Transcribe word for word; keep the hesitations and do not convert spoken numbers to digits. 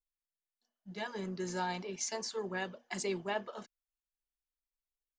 Dellin designed a sensor web as a web of